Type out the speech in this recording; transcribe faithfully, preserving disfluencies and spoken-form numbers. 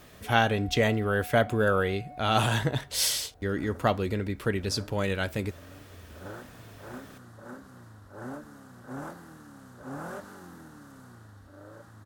had in January or February, uh, you're you're probably going to be pretty disappointed. I think. It-